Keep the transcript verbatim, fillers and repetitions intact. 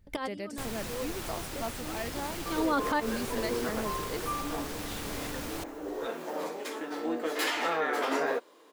Der, der ist halt übelst ausgerastet, Alter. Ja, mal kein. Und diesen Mädchen halt so ist.